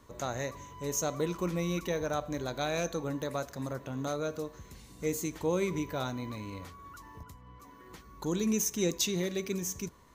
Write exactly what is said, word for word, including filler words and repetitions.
होता है। ऐसा बिल्कुल नहीं है कि अगर आपने लगाया है तो घंटे बाद कमरा ठंडा होगा, तो ऐसी कोई भी कहानी नहीं है। कूलिंग इसकी अच्छी है, लेकिन इसकी